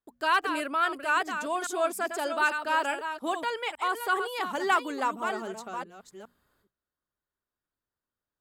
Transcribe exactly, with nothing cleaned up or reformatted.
कात निर्माण काज जोर शोर सँ चलबाक कारण होटल मे असहनीय हल्ला गुल्ला भ रहल छल।